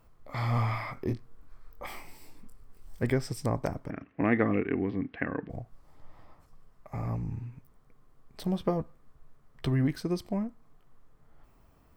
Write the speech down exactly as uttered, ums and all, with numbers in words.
Uh, it. I guess it's not that bad. When I got it, it wasn't terrible. Um, it's almost about three weeks at this point.